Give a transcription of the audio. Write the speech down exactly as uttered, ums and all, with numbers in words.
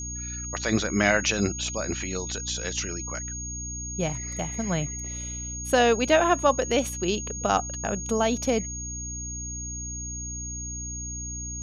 For things like merging, splitting fields, it's it's really quick. Yeah, definitely. So we don't have Robert this week, but I'm delighted